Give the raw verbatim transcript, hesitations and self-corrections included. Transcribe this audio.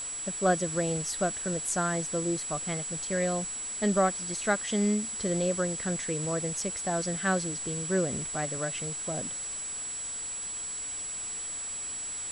The floods of rain swept from its sides the loose volcanic material and brought destruction to the neighboring country, more than six thousand houses being ruined by the rushing flood.